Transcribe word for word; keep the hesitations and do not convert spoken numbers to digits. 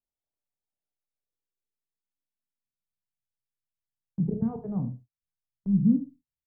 Genau, genau. Mhm.